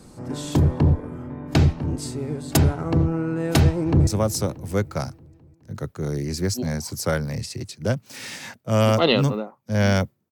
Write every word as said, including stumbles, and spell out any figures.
Называться ВК, как известная социальная сеть, да? Ну, понятно, ну, да.